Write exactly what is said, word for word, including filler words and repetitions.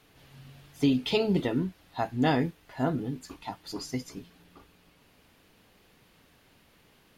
The kingdom had no permanent capital city.